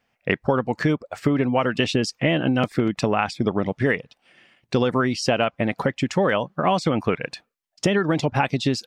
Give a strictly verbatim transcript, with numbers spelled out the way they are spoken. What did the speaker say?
a portable coop, food and water dishes, and enough food to last through the rental period. Delivery, setup, and a quick tutorial are also included. Standard rental packages